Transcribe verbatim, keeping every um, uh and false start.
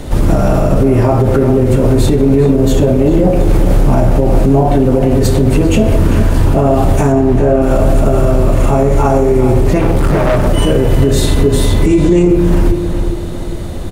Uh, we have the privilege of receiving you, Minister in India. I hope not in the very distant future. Uh, and uh, uh, I, I think uh, this, this evening